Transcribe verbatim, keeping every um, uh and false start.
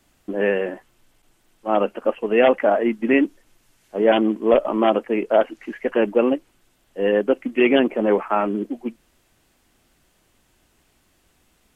maaragtay qaswadayaalka ay dileen ayaan maaragtay aaskiis ka qayb galnay dadka deegaankana waxaan ugu